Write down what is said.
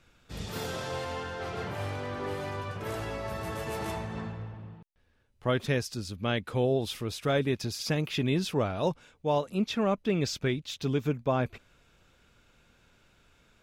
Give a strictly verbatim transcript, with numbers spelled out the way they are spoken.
Protesters have made calls for Australia to sanction Israel while interrupting a speech delivered by